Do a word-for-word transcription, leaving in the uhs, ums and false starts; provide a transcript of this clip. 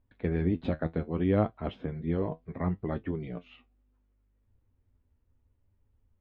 que de dicha categoría ascendió Rampla Juniors.